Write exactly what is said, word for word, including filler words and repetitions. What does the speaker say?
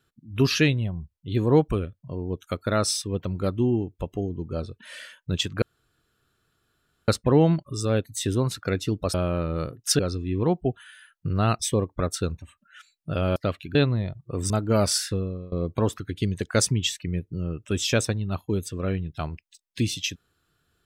душением Европы вот как раз в этом году по поводу газа. Значит, «Газпром» за этот сезон сократил поставки газа в Европу на сорок процентов. Ставки цены на газ просто какими-то космическими. То есть сейчас они находятся в районе там тысячи